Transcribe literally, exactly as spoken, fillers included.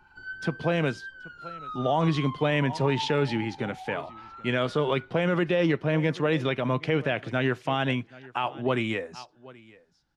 to play him as long as you can play him until he shows you he's going to fail. You know, so like play him every day. You're playing against ready. Like I'm okay with that because now you're finding out what he is.